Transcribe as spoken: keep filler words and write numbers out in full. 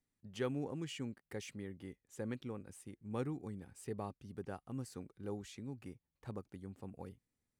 ꯖꯝꯃꯨ ꯑꯃꯁꯨꯡ ꯀꯁꯃꯤꯔꯒꯤ ꯁꯦꯟꯃꯤꯠꯂꯣꯟ ꯑꯁꯤ ꯃꯔꯨꯑꯣꯏꯅ ꯁꯦꯚꯥ ꯄꯤꯕꯗ ꯑꯃꯁꯨꯡ ꯂꯧꯎ ꯁꯤꯡꯎꯒꯤ ꯊꯕꯛꯇ ꯌꯨꯝꯐꯝ ꯑꯣꯏ꯫